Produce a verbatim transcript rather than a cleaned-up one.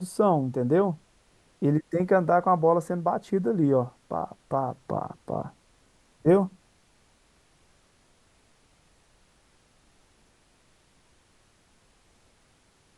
Produção, entendeu? Ele tem que andar com a bola sendo batida ali, ó. Pá, pá, pá, pá. Entendeu?